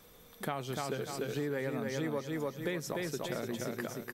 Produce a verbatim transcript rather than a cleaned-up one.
Kaže se, žive jedan život bez osjećaja rizika.